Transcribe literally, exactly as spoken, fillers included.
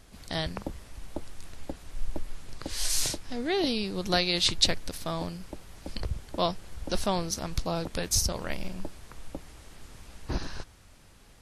And I really would like it if she checked the phone. Well, the phone's unplugged, but it's still ringing.